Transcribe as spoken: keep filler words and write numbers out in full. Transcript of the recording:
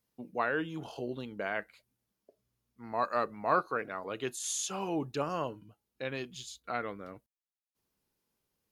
why are you holding back Mark, uh, Mark right now? Like, it's so dumb. And it just, I don't know.